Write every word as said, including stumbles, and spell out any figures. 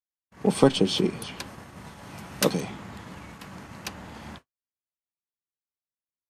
Oferta-se. Okay.